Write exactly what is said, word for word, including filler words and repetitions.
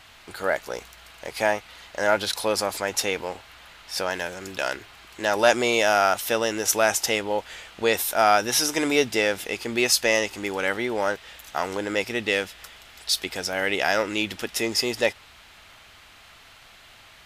correctly. Okay, and then I'll just close off my table so I know I'm done. Now let me uh, fill in this last table with, uh, this is going to be a div. It can be a span, it can be whatever you want. I'm going to make it a div just because I already, I don't need to put things next.